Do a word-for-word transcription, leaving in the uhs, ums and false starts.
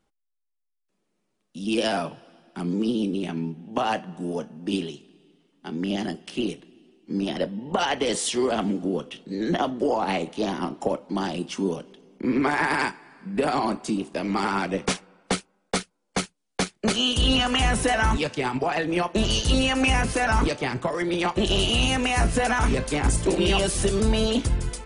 Yo, I mean I'm bad goat Billy. And me and a kid. Me are the baddest ram goat. No boy can cut my throat. Ma, don't thief the mother. Hear me a say now, you can't boil me up. Hear me a say now, you can't curry me up. Hear me a say now, you can't stew me up. You see me?